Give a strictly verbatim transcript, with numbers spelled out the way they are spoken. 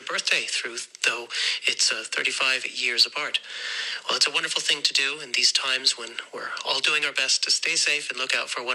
birthday through, though it's uh, thirty-five years apart. Well, it's a wonderful thing to do in these times when we're all doing our best to stay safe and look out for one